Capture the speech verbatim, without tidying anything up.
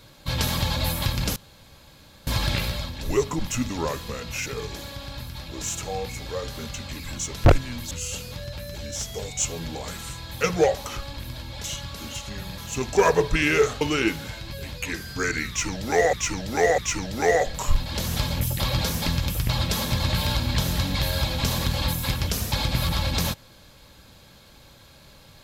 Welcome to the Rockman Show. It's time for Rockman to give his opinions and his thoughts on life and rock. His views. So grab a beer, a lid, and get ready to rock, to rock, to rock.